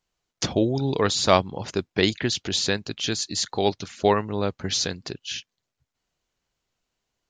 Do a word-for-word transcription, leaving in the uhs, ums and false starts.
Total or sum of the baker's percentages is called the formula percentage.